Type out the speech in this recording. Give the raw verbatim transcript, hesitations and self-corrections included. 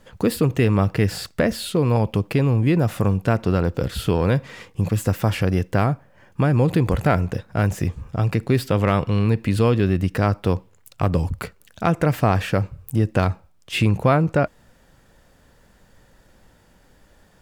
Questo è un tema che spesso noto che non viene affrontato dalle persone in questa fascia di età, ma è molto importante, anzi anche questo avrà un episodio dedicato ad hoc. Altra fascia di età, cinquanta